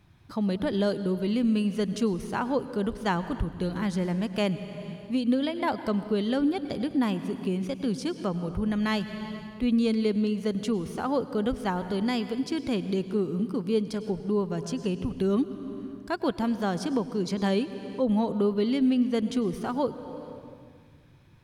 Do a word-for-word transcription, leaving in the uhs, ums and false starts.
không mấy thuận lợi đối với Liên minh Dân chủ Xã hội Cơ đốc giáo của Thủ tướng Angela Merkel. Vị nữ lãnh đạo cầm quyền lâu nhất tại nước này dự kiến sẽ từ chức vào mùa thu năm nay. Tuy nhiên, Liên minh Dân chủ Xã hội Cơ đốc giáo tới nay vẫn chưa thể đề cử ứng cử viên cho cuộc đua vào chiếc ghế thủ tướng. Các cuộc thăm dò trước bầu cử cho thấy ủng hộ đối với Liên minh Dân chủ Xã hội